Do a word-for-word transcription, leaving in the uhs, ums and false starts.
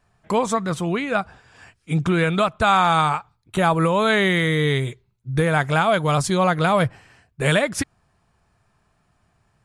cosas de su vida, incluyendo hasta que habló de, de la clave, cuál ha sido la clave del éxito.